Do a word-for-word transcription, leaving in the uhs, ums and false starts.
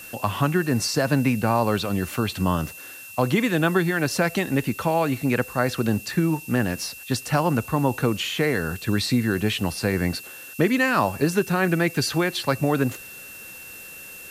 one hundred seventy dollars on your first month. I'll give you the number here in a second, and if you call, you can get a price within two minutes. Just tell them the promo code SHARE to receive your additional savings. Maybe now is the time to make the switch, like more than